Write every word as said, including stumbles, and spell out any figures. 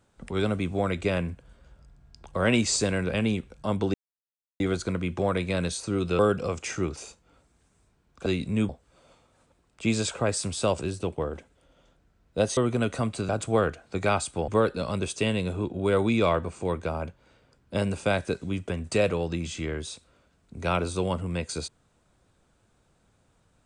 we're going to be born again, or any sinner, any unbeliever is going to be born again, is through the word of truth. The new Jesus Christ himself is the word. That's where we're going to come to God's word, the gospel, the understanding of who, where we are before God, and the fact that we've been dead all these years. God is the one who makes us